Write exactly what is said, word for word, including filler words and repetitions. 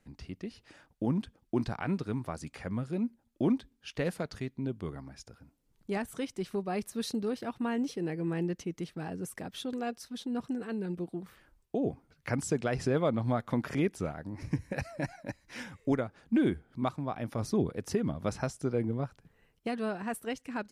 tätig und unter anderem war sie Kämmerin und stellvertretende Bürgermeisterin. Ja, ist richtig, wobei ich zwischendurch auch mal nicht in der Gemeinde tätig war. Also es gab schon dazwischen noch einen anderen Beruf. Oh, kannst du gleich selber nochmal konkret sagen? Oder nö, machen wir einfach so. Erzähl mal, was hast du denn gemacht? Ja, du hast recht gehabt.